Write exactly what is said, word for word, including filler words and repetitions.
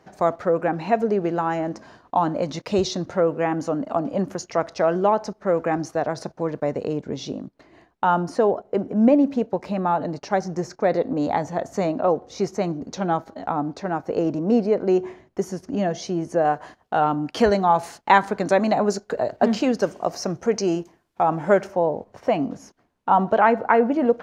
for a program heavily reliant on education programs, on, on infrastructure, a lot of programs that are supported by the aid regime. Um, so many people came out and they tried to discredit me as saying, "Oh, she's saying turn off, um, turn off the aid immediately. This is, you know, she's uh, um, killing off Africans." I mean, I was uh, accused of, of some pretty um, hurtful things. Um, but I, I really look